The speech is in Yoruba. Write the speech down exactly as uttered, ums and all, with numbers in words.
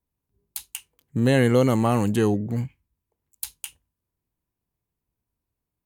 Mẹ́rin lọ́nà márùn-ún jẹ́ ogún.